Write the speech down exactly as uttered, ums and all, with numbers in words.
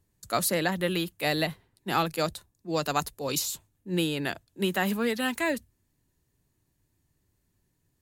Kaus ei lähde liikkeelle, ne alkiot vuotavat pois, niin niitä ei voi enää käyttää.